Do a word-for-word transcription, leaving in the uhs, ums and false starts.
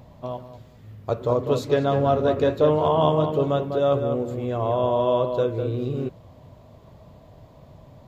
حتى تسكنه أرضك طوعا وتمتعه فيها تبين